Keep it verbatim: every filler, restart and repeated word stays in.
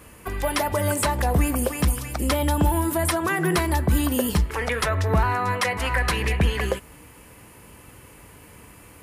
Ponda bolenza kawili ndeno mumve so mwandu nena pili undiva kuwawa ngatika pili pili